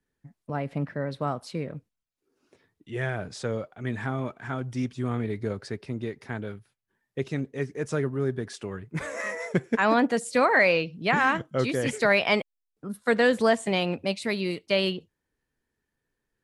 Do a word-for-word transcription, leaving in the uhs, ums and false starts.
life and career as well too. Yeah. So, I mean, how, how deep do you want me to go? Cause it can get kind of, it can, it, it's like a really big story. I want the story. Yeah. Okay. Juicy story. And for those listening, make sure you stay